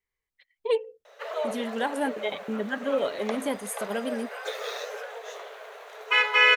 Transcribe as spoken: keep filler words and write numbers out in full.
أنتِ مش ملاحظة إن إن برضه إن أنتِ هتستغربي إن أنتِ